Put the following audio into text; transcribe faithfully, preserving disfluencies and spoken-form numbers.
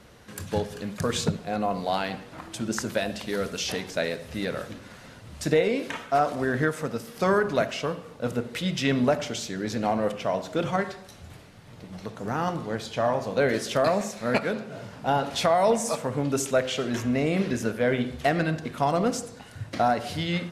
both in person and online, to this event here at the Sheikh Zayed Theatre. Today, uh, we're here for the third lecture of the P G I M lecture series in honor of Charles Goodhart. Didn't look around. Where's Charles? Oh, there he is, Charles. Very good. Uh, Charles, for whom this lecture is named, is a very eminent economist. Uh, he